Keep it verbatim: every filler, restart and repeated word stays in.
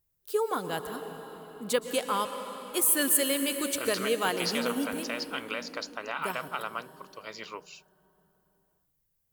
क्यों मांगा था, जबकि आप इस सिलसिले में कुछ करने वाले ही Transmet notícies नहीं en थे? francès, anglès, castellà, àrab, Gahat. alemany, portuguès i rus.